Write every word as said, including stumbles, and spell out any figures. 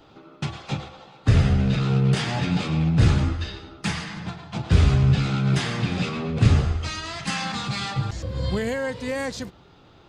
We're here at the Action